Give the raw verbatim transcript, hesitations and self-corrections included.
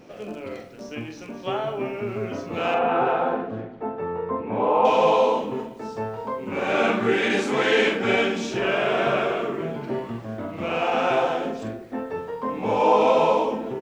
The nerve to send you some flowers. Magic moments, memories we've been sharing.